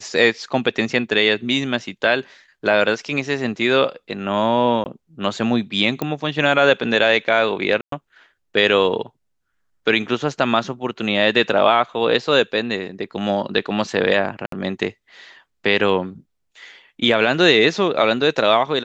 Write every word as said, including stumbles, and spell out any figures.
es, es competencia entre ellas mismas y tal. La verdad es que en ese sentido eh, no, no sé muy bien cómo funcionará, dependerá de cada gobierno, pero, pero incluso hasta más oportunidades de trabajo, eso depende de cómo, de cómo se vea realmente. Pero, y hablando de eso, hablando de trabajo y